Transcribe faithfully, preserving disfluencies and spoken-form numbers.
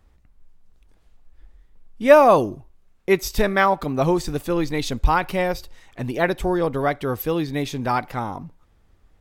Yo, it's Tim Malcolm, the host of the Phillies Nation podcast and the editorial director of Phillies Nation dot com.